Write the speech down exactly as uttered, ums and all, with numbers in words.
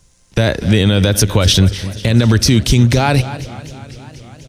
That, you know, that's a question. And number two, can God